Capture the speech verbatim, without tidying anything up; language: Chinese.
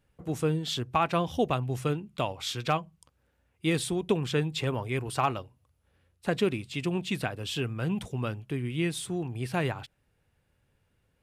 部分是八章后半部分到十章，耶稣动身前往耶路撒冷。在这里集中记载的是门徒们对于耶稣弥赛亚